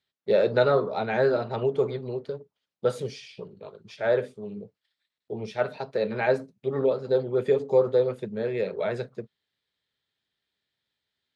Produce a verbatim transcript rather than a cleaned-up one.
يا إن أنا أنا عايز أنا هاموت وأجيب نوتة، بس مش مش عارف وم ومش عارف حتى يعني أنا عايز طول الوقت ده بيبقى في أفكار دايمًا في دماغي وعايز أكتبها.